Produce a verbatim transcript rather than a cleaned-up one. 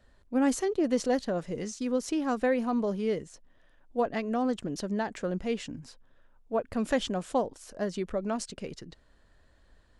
When I send you this letter of his, you will see how very humble he is, what acknowledgments of natural impatience, what confession of faults, as you prognosticated.